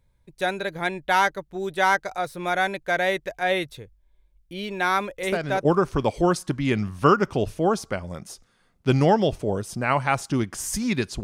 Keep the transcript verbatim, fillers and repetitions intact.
चन्द्रघण्टाक पूजाक स्मरण करैत अछि। ई नाम एहि तथ्य in order for the horse to be in vertical force balance, the normal force now has to exceed its